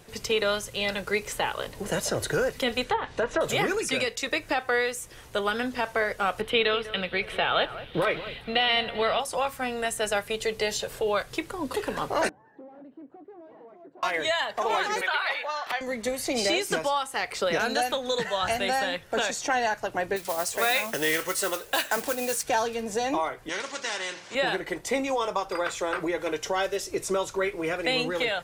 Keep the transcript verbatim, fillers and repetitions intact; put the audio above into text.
potatoes, and a Greek salad. Oh, that sounds good. Can't beat that. That sounds yeah. really good. So you get two big peppers, the lemon pepper, uh, potatoes, and the Greek salad. Right. And then we're also offering this as our featured dish for... Keep going, cook them up. Oh. Iron. Yeah, come oh, on, sorry. Well, I'm reducing this. She's the yes. boss, actually. Yeah. I'm just then, the little boss, they then, say. But sorry. She's trying to act like my big boss right, right now. And then you're going to put some of the... I'm putting the scallions in. All right, you're going to put that in. Yeah. We're going to continue on about the restaurant. We are going to try this. It smells great. We haven't Thank even really... You.